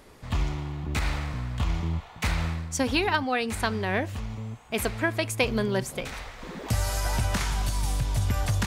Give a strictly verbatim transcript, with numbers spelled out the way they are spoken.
So here I'm wearing some Nerf. It's a perfect statement lipstick.